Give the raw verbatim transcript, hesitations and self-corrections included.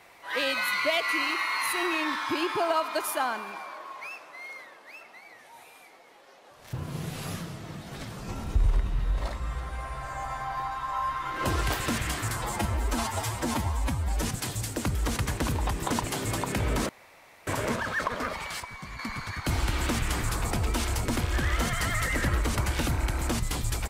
It's Betty singing People of the Sun.